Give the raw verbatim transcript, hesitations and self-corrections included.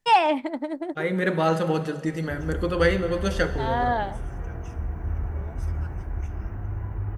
भाई मेरे बाल से बहुत जलती थी मैम, मेरे को तो भाई, मेरे को तो शक हो गया था। हाँ।